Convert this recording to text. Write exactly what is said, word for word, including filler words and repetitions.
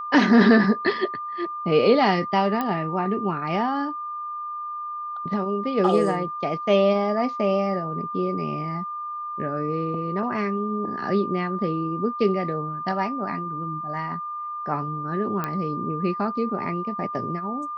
Thì ý là tao nói là qua nước ngoài á, không ví dụ như là Ừ. chạy xe lái xe đồ này kia nè, rồi nấu ăn ở Việt Nam thì bước chân ra đường người ta bán đồ ăn tùm lum tà la, còn ở nước ngoài thì nhiều khi khó kiếm đồ ăn cái phải tự nấu.